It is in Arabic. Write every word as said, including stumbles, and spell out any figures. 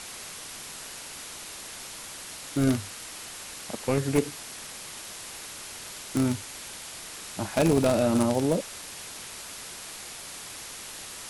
امم كويس جدا. امم حلو ده انا والله.